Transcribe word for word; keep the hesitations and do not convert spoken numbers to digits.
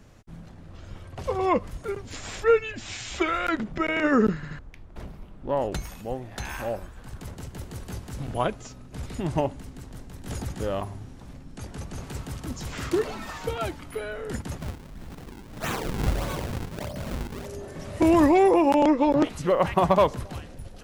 Oh, Freddy Fazbear! Whoa, whoa, oh. What? Oh. Yeah. It's Freddy Fazbear! Oh, oh, oh, oh.